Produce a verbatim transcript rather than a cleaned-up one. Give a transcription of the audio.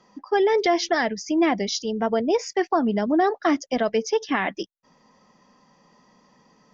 کلا جشن و عروسی نداشتیم و با نصف فامیلامون هم قطع رابطه کردیم.